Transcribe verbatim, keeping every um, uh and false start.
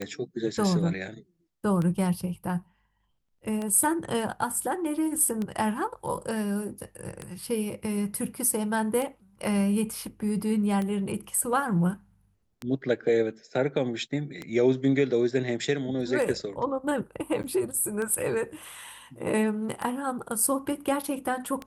Çok güzel sesi var Doğru, yani. doğru gerçekten. Ee, sen e, aslen nerelisin Erhan? O e, e, şey e, türkü sevmende e, yetişip büyüdüğün yerlerin etkisi var mı? Mutlaka evet. Sarıkamışlıyım. Yavuz Bingöl de o yüzden hemşerim, onu Değil özellikle mi? sordum. Onunla hemşerisiniz, evet. Ee, Erhan, sohbet gerçekten çok